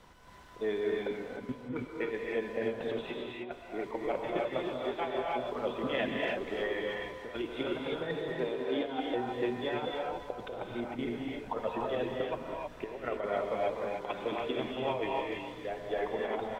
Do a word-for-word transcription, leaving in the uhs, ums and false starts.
eh, eh, compartir un conocimiento que tradicionalmente sería enseñar o transmitir conocimiento que, bueno, para, para, para pasar el tiempo y, y, y algunas